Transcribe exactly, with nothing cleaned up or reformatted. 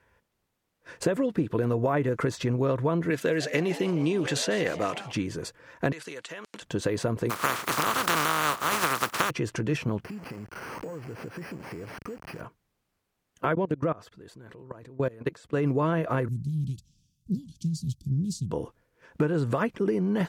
Several people in the wider Christian world wonder if there is anything new to say about Jesus, and if the attempt to say something fresh is not either of the Church's traditional teaching or of the sufficiency of Scripture. I want to grasp this nettle right away and explain why I regard it not just as permissible, but as vitally necessary